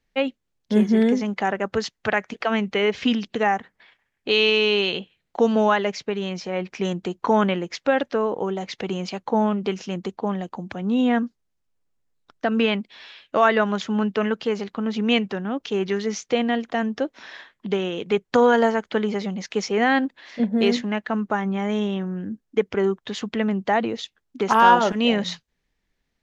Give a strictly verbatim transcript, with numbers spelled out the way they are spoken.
Ok, que es el que se Ujú. encarga pues prácticamente de filtrar eh, cómo va la experiencia del cliente con el experto o la experiencia con, del cliente con la compañía. También evaluamos un montón lo que es el conocimiento, ¿no? Que ellos estén al tanto de, de todas las actualizaciones que se dan. Es Ujú. una campaña de, mm, de productos suplementarios de Ah, Estados ok. Unidos.